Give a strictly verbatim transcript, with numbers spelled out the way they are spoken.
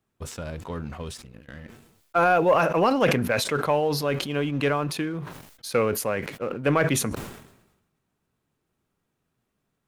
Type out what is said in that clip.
with uh, Gordon hosting it, right? Uh, well, a lot of like investor calls, like, you know, you can get onto. So it's like uh, there might be some